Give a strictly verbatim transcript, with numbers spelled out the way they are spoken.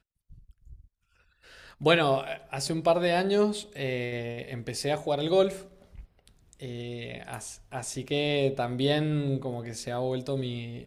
Bueno, hace un par de años eh, empecé a jugar al golf, eh, as- así que también como que se ha vuelto mi,